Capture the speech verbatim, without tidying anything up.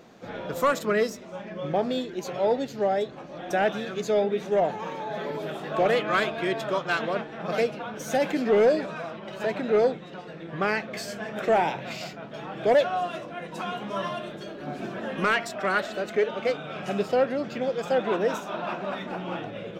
The first one is, Mummy is always right, Daddy is always wrong. Got it? Right, good, got that one. Okay, second rule, second rule, Max crash. Got it? Max crash, that's good. Okay, and the third rule, do you know what the third rule is?